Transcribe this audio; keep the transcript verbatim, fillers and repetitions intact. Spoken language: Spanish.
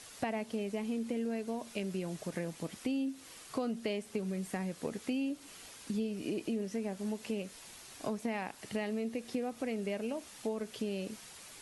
para que ese agente luego envíe un correo por ti, conteste un mensaje por ti, y, y, y uno se queda como que, o sea, realmente quiero aprenderlo porque